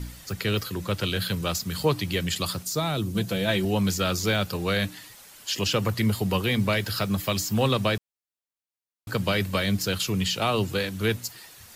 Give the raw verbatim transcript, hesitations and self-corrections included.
סכרת חלוקת הלחם והסמיכות, הגיע משלחת צה"ל, באמת היה אירוע מזעזע, אתה רואה שלושה בתים מחוברים, בית אחד נפל שמאלה, בית, בית באמצע איכשהו נשאר, ובאמת